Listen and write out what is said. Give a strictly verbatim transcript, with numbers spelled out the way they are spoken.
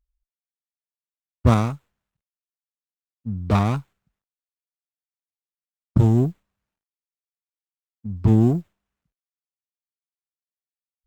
ba, ba, bu, bu,